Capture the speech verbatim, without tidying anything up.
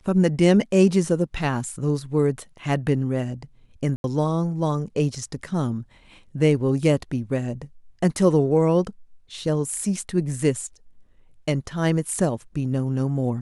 From the dim ages of the past, those words had been read. In the long, long ages to come, they will yet be read, until the world shall cease to exist, and time itself be known no more.